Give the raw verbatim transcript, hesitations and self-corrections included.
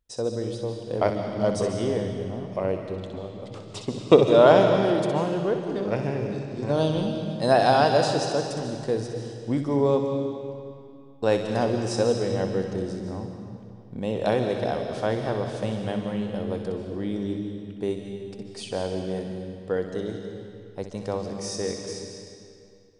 Celebrate yourself every I, once I, a year, you know? Alright, do it tomorrow. Alright, tomorrow's your birthday. Right. You know what I mean? And I, I, that's just stuck to me because we grew up like not really celebrating our birthdays, you know? Maybe I like I, if I have a faint memory of like a really big extravagant birthday, I think I was like six.